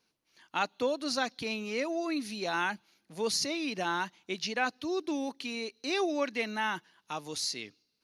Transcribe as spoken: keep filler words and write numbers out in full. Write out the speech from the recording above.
A todos a quem eu o enviar, você irá e dirá tudo o que eu ordenar a você.